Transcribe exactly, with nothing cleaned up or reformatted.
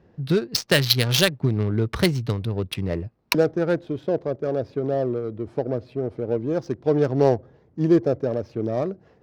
de stagiaire. Jacques Gounon, le président d'Eurotunnel. L'intérêt de ce centre international de formation ferroviaire, c'est que premièrement, il est international.